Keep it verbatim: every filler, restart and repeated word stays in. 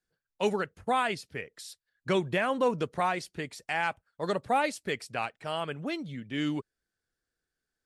over at Prize Picks. Go download the Prize Picks app or go to prize picks dot com, and when you do,